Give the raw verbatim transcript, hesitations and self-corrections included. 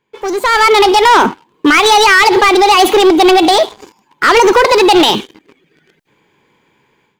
புதுசாவா நினைக்கணும். மரியாதை ஆளுக்கு பாதி பேர் ஐஸ்கிரீம் தின்னுங்கட்டி அவளுக்கு கொடுத்துட்டு தின்னு.